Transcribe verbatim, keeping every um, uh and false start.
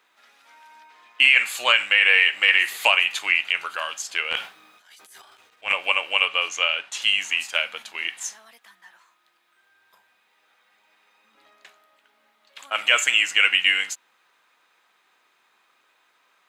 Ian Flynn made a made a funny tweet in regards to it. One of one of one of those uh, teasy type of tweets. I'm guessing he's gonna be doing